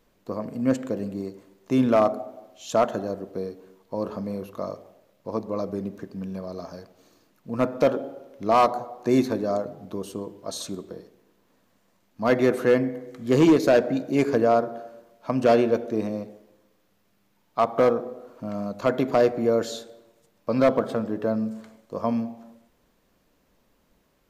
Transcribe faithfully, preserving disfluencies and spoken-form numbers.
तो हम इन्वेस्ट करेंगे तीन लाख साठ हज़ार रुपये और हमें उसका बहुत बड़ा बेनिफिट मिलने वाला है उनहत्तर लाख तेईस हज़ार दो सौ अस्सी रुपये। माय डियर फ्रेंड, यही एस आई पी एक हज़ार हम जारी रखते हैं आफ्टर थर्टी फाइव ईयर्स पंद्रह परसेंट रिटर्न। तो हम